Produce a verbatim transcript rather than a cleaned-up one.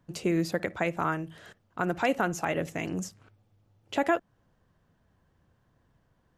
to CircuitPython on the Python side of things, check out